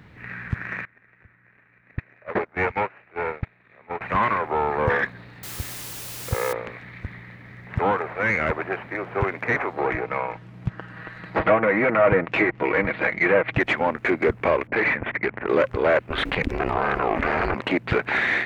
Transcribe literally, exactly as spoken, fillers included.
That would be a most, uh, a most honorable uh, uh, sort of thing. I would just feel so incapable, you know. No, no, you're not incapable of anything. You'd have to get you one or two good politicians to get the Latins kicking on over and keep the